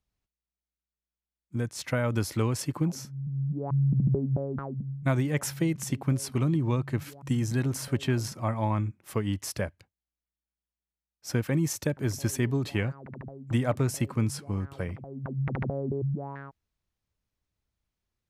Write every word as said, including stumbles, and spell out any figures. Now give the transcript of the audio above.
Let's try out this lower sequence. Now the X fade sequence will only work if these little switches are on for each step. So if any step is disabled here, the upper sequence will play.